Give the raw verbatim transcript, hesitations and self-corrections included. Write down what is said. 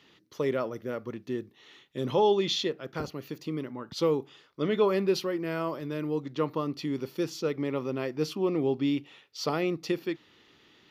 played out like that, but it did. And holy shit, I passed my fifteen minute mark. So let me go end this right now, and then we'll jump on to the fifth segment of the night. This one will be scientific